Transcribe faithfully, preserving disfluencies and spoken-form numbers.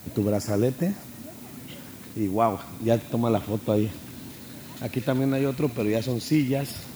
tu brazalete y wow, ya te toma la foto ahí. Aquí también hay otro, pero ya son sillas